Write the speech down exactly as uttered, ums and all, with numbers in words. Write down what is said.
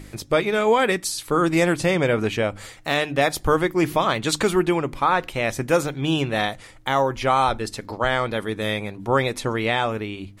But you know what? It's for the entertainment of the show, and that's perfectly fine. Just because we're doing a podcast, it doesn't mean that our job is to ground everything and bring it to reality